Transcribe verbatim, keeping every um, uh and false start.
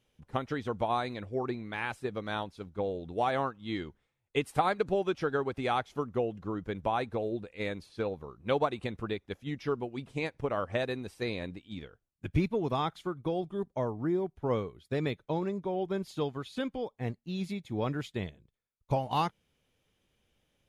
countries are buying and hoarding massive amounts of gold. Why aren't you? It's time to pull the trigger with the Oxford Gold Group and buy gold and silver. Nobody can predict the future, but we can't put our head in the sand either. The people with Oxford Gold Group are real pros. They make owning gold and silver simple and easy to understand. Call Oxford.